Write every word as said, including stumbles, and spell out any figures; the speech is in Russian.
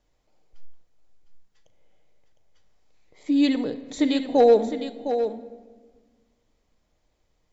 фильмы целиком